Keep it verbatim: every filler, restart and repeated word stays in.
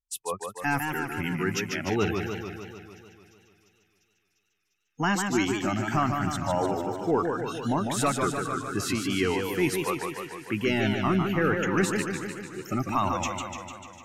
after Cambridge Analytica. Last week, on a conference call with reporters, Mark Zuckerberg, the C E O of Facebook, began uncharacteristically with an apology.